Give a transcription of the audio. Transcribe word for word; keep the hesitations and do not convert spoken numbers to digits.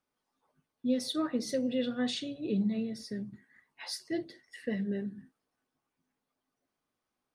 Yasuɛ isawel i lɣaci, inna-asen: Ḥesset-d, tfehmem.